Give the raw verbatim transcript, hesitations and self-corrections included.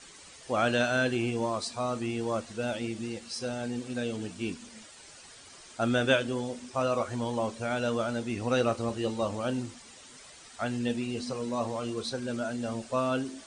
وعلى آله وأصحابه وأتباعه بإحسان إلى يوم الدين. أما بعد، قال رحمه الله تعالى: وعن أبي هريرة رضي الله عنه عن النبي صلى الله عليه وسلم أنه قال: